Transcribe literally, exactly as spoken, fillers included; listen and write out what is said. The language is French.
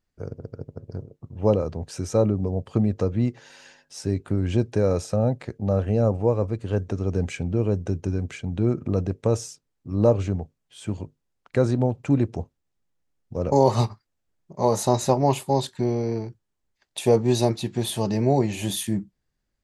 Euh, voilà, donc c'est ça le, mon premier avis, c'est que G T A cinq n'a rien à voir avec Red Dead Redemption deux. Red Dead Redemption deux la dépasse largement sur quasiment tous les points. Voilà. Oh, oh, sincèrement, je pense que tu abuses un petit peu sur les mots et je suis